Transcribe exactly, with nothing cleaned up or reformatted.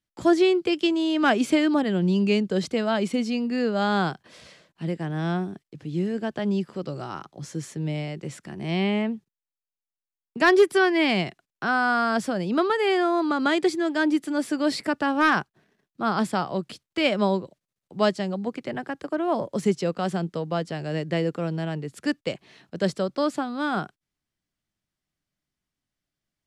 個人的に、まあ、伊勢生まれの人間としては、伊勢神宮は、あれかな、やっぱ夕方に行くことがおすすめですかね。元日はね、あー、そうね、今までの、まあ、毎年の元日の過ごし方は、まあ、朝起きて、まあ、お、おばあちゃんがボケてなかった頃は、おせちお母さんとおばあちゃんが台所に並んで作って、私とお父さんは、